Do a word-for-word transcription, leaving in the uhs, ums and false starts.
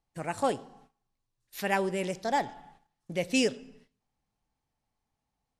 Rajoy, fraude electoral. Decir